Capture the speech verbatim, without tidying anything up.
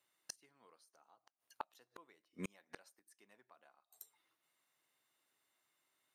stihnu roztát a předpověď nijak drasticky nevypadá.